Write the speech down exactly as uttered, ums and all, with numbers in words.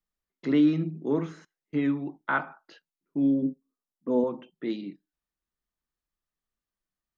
Glin wrth hyw at nhw nod bydd.